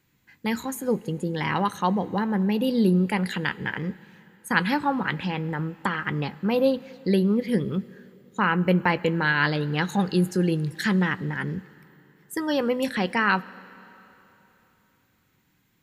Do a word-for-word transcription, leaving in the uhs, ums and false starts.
ในข้อสรุปจริงๆแล้วอะเขาบอกว่ามันไม่ได้ลิงก์กันขนาดนั้นสารให้ความหวานแทนน้ำตาลเนี่ยไม่ได้ลิงก์ถึงความเป็นไปเป็นมาอะไรอย่างเงี้ยของอินซูลินขนาดนั้นซึ่งก็ยังไม่มีใครกล้า